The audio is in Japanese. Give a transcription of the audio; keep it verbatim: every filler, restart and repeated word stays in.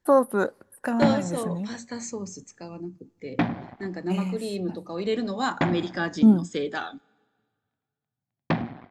ソース使わないんですね。そうそう、パスタソース使わなくて、なんか生クリームとかを入れるのはアメリカ人のせいだ。